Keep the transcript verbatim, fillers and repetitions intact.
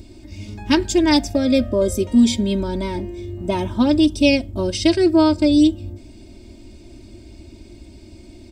همچون اطفال بازیگوش میمانند، در حالی که عاشق واقعی